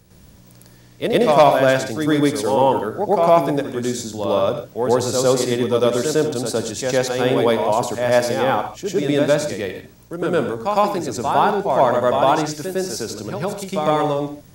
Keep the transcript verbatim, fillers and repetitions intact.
Any cough lasting three weeks or longer, or coughing that produces blood, or is associated with other symptoms such as chest pain, weight loss, or passing out, should be investigated. Remember, coughing is a vital part of our body's defense system and helps keep our lungs